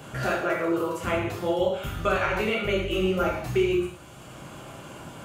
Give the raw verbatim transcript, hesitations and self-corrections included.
cut like a little tiny hole, but I didn't make any like big